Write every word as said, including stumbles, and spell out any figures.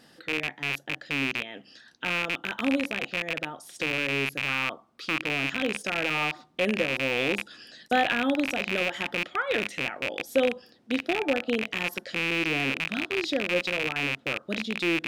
career as a comedian. Um, I always like hearing about stories about people and how they start off in their roles, but I always like to know what happened prior to that role. So before working as a comedian, what was your original line of work? What did you do